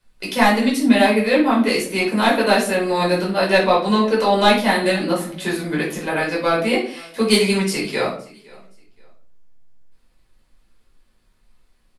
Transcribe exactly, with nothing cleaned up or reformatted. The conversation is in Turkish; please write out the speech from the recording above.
Kendim için merak ediyorum. Hem de eski yakın arkadaşlarımla oynadığımda acaba bu noktada onlar kendileri nasıl bir çözüm üretirler acaba diye çok ilgimi çekiyor.